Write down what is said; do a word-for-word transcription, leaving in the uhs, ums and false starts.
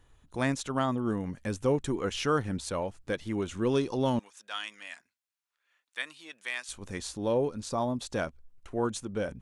glanced around the room as though to assure himself that he was really alone with the dying man. Then he advanced with a slow and solemn step towards the bed.